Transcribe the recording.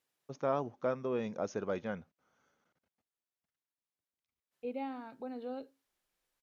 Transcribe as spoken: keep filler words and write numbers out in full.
Estabas buscando en Azerbaiyán. Era, bueno, yo